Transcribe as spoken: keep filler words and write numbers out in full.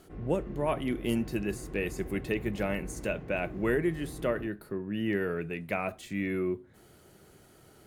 What brought you into this space? If we take a giant step back, where did you start your career that got you